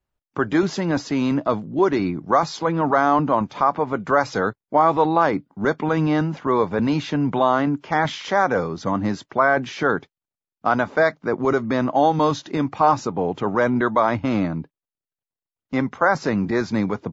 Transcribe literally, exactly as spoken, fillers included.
producing a scene of Woody rustling around on top of a dresser while the light rippling in through a Venetian blind cast shadows on his plaid shirt, an effect that would have been almost impossible to render by hand. Impressing Disney with the